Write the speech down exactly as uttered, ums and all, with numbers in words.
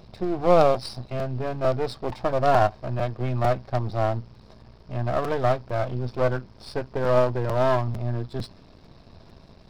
two whirls, and then uh, this will turn it off, and that green light comes on. And I really like that. You just let it sit there all day long, and it just